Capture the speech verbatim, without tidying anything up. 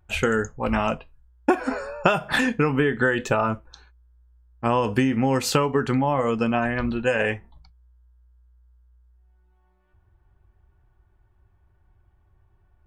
Sure, why not? It'll be a great time. I'll be more sober tomorrow than I am today.